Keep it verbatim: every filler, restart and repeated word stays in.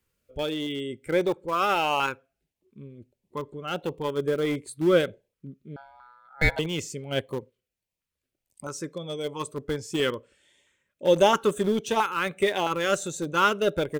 Poi credo qua mh, qualcun altro può vedere X due mh, benissimo, ecco, a seconda del vostro pensiero. Ho dato fiducia anche a Real Sociedad perché